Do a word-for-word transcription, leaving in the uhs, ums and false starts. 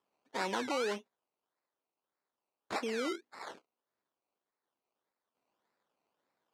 É uma boa. Hum?